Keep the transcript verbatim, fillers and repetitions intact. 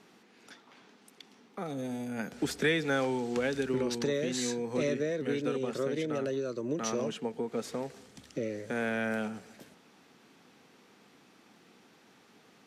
Uh, os três, né? O Éder, Los o tres, Vini, o Rodri, Éder, me ajudaram Vini, bastante Rodri na, me han ayudado mucho. Na última colocação. Eh, é,